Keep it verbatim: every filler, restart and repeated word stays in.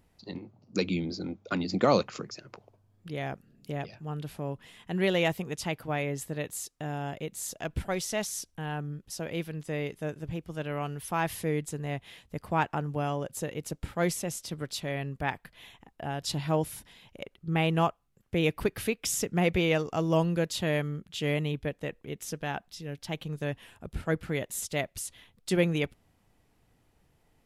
in legumes and onions and garlic, for example. Yeah. Yeah, yeah, wonderful. And really, I think the takeaway is that it's uh, it's a process. Um, so even the, the, the people that are on five foods and they're they're quite unwell, it's a it's a process to return back uh, to health. It may not be a quick fix. It may be a, a longer term journey, but that it's about, you know, taking the appropriate steps, doing the